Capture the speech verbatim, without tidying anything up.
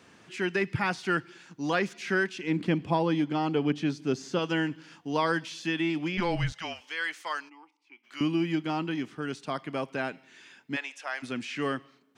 They pastor Life Church in Kampala, Uganda, which is the southern large city. We always go very far north to Gulu, Uganda. You've heard us talk about that many times, I'm sure.